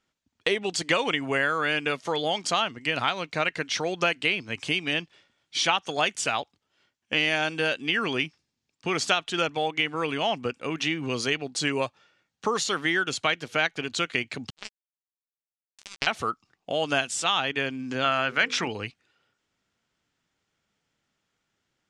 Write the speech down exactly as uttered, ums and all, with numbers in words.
able to go anywhere, and uh, for a long time, again, Highland kind of controlled that game. They came in, shot the lights out, and uh, nearly put a stop to that ball game early on, but O G was able to uh, persevere despite the fact that it took a complete effort on that side, and uh, eventually